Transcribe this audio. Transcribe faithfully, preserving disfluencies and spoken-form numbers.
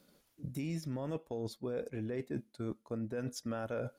These monopoles were related to condensed matter.